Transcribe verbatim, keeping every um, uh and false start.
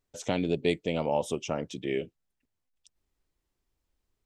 That's kind of the big thing I'm also trying to do.